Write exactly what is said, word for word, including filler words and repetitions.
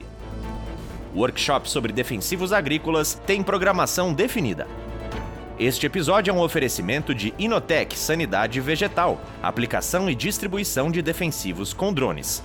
Workshop sobre defensivos agrícolas tem programação definida. Este episódio é um oferecimento de Inotec Sanidade Vegetal, aplicação e distribuição de defensivos com drones.